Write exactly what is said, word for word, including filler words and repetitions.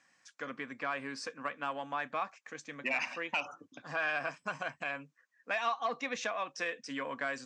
It's got to be the guy who's sitting right now on my back, Christian McCaffrey. Yeah. uh, um, like I'll, I'll give a shout out to, to your guys.